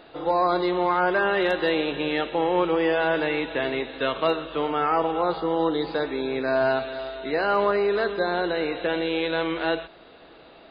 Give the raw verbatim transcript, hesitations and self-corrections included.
الظالم على يديه يقول يا ليتني اتخذت مع الرسول سبيلا يا ويلتى ليتني لم أت